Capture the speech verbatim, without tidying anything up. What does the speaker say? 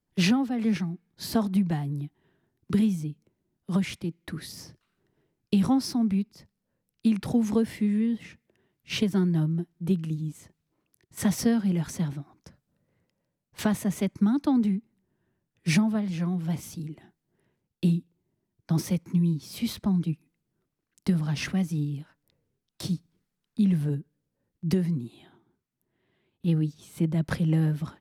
Jean Valjean sort du bagne, brisé, rejeté de tous. Errant sans but, il trouve refuge chez un homme d'église. Sa sœur est leur servante. Face à cette main tendue, Jean Valjean vacille et, dans cette nuit suspendue, devra choisir qui il veut devenir. Et oui, c'est d'après l'œuvre